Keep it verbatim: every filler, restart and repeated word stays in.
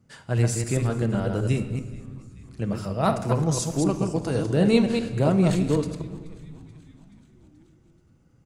על הסכם הגנה הדדי. למחרת כבר נוספו לכוחות הירדנים גם יחידות